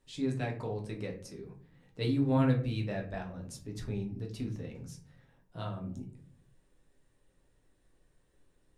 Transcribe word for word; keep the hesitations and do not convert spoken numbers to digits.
she has that goal to get to, that you want to be that balance between the two things. Um,